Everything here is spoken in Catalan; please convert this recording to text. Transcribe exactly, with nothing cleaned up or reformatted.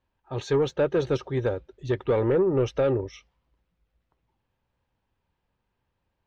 El seu estat és descuidat i actualment no està en ús.